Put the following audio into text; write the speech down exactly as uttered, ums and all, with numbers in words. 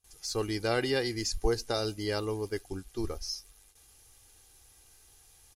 Solidaria y dispuesta al diálogo de culturas.